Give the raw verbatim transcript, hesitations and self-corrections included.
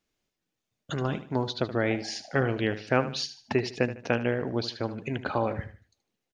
Unlike most of Ray's earlier films, Distant Thunder was filmed in color.